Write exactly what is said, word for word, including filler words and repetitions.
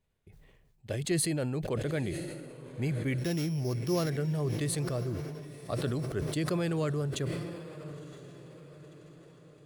దయచేసి నన్ను కొట్టకండి. మీ బిడ్డని మొద్దు అనడం నా ఉద్దేశ్యం కాదు. అతడు ప్రత్యేకమైనవాడు అని చెప్